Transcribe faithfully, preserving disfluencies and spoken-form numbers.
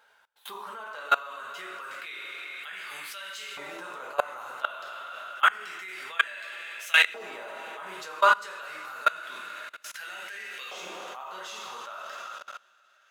सुखना तलावामध्ये बदके आणि हंसांचे विविध प्रकार राहतात आणि तिथे हिवाळ्यात सायबेरिया आणि जपानच्या काही भागांतून स्थलांतरित पक्षी आकर्षित होतात.